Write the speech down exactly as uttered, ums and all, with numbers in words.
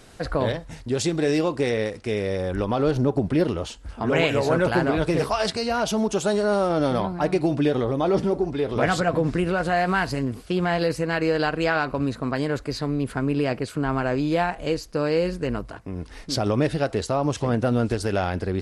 ¿Eh? Yo siempre digo que, que lo malo es no cumplirlos. Hombre, lo, lo bueno claro. es cumplirlos, que dices, oh, es que ya son muchos años. No, no, no, no, no, hay que cumplirlos. Lo malo es no cumplirlos. Bueno, pero cumplirlos además encima del escenario de La Riaga con mis compañeros que son mi familia, que es una maravilla, esto es de nota. Mm. Salomé, fíjate, estábamos comentando antes de la entrevista